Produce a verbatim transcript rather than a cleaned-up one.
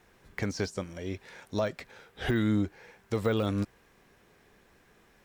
consistently, like who the villain